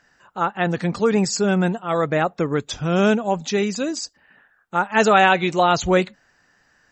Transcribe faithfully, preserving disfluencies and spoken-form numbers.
uh, and the concluding sermon are about the return of Jesus. Uh, as I argued last week,